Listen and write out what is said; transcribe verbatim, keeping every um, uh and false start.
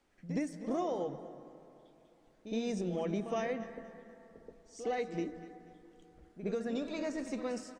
This probe is modified slightly because the nucleic acid sequence